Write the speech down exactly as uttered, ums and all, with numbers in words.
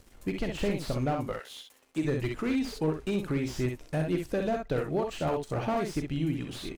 we can change some numbers, either decrease or increase it, and if the latter, watch out for high C P U usage.